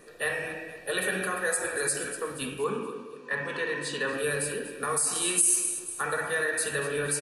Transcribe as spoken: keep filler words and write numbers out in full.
An elephant calf has been rescued from Jimbol, admitted in C W R C. Now she is under care at C W R C.